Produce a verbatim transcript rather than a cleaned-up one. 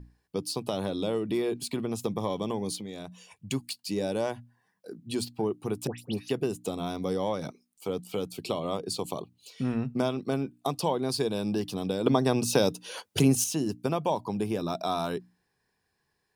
sånt där heller. Och det skulle vi nästan behöva någon som är duktigare just på, på de tekniska bitarna än vad jag är. För att, för att förklara i så fall. Mm. Men, men antagligen så är det en liknande, eller man kan säga att principerna bakom det hela är